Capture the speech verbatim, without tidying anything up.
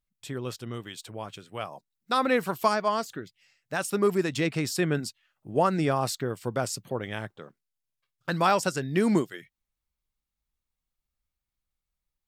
to your list of movies to watch as well. Nominated for five Oscars. That's the movie that J K. Simmons won the Oscar for Best Supporting Actor. And Miles has a new movie